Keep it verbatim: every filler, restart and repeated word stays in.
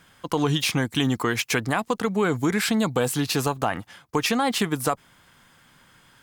Стоматологічною клінікою щодня потребує вирішення безлічі завдань, починаючи від запиту